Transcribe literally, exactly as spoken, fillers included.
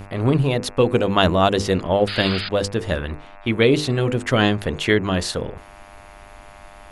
And when he had spoken of my lot as in all things blessed of heaven, he raised a note of triumph and cheered my soul.